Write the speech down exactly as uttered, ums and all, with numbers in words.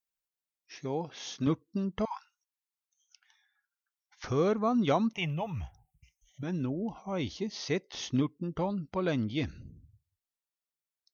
Sjå snurten ta. Før var han jamt innom, men nå har jeg ikke sett snurten ta på lenge.